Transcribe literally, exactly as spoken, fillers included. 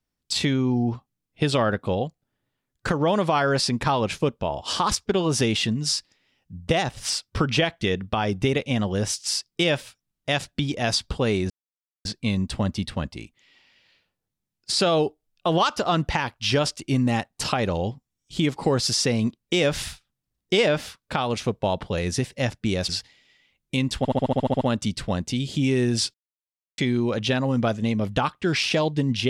to his article, Coronavirus in College Football, Hospitalizations, Deaths Projected by Data Analysts if F B S Plays in twenty twenty. So a lot to unpack just in that title. He, of course, is saying if, if college football plays, if F B S in twenty twenty, he is to a gentleman by the name of Doctor Sheldon J.